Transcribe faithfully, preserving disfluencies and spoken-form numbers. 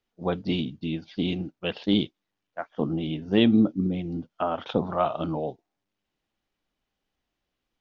wedi dydd Llun, felly gallwn ni ddim mynd â'r llyfrau yn ôl.